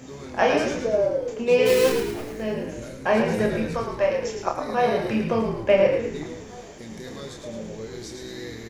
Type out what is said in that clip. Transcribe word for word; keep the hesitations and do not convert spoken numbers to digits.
I use the clay, the, I use the people pads. Uh, why the people pads?